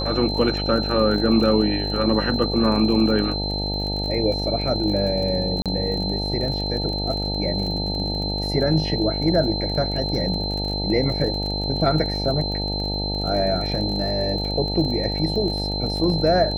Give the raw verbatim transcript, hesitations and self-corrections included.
بتاعتهم الكواليتي بتاعتها جامده قوي، انا بحب اكون عندهم دايما. ايوه الصراحه السيرانش بتاعتهم يعني السيرانش الوحيده اللي كلتها في حياتي عدة، اللي هي ما انت عندك السمك آه عشان آه تحطه بيبقى فيه صوص، فالصوص ده